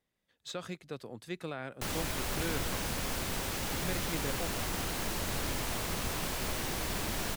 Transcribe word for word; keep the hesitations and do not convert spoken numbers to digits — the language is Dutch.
zag ik dat de ontwikkelaar een donkere kleur had. Ik merk hierbij op